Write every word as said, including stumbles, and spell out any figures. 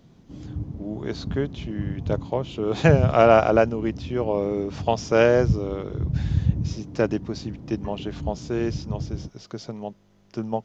Ou est-ce que tu t'accroches euh, à la, à la nourriture euh, française euh, si tu as des possibilités de manger français, sinon c'est- est-ce que ça ne man- te manque